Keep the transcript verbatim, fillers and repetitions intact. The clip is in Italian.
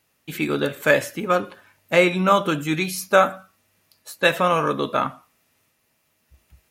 Scientifico del festival è il noto giurista Stefano Rodotà.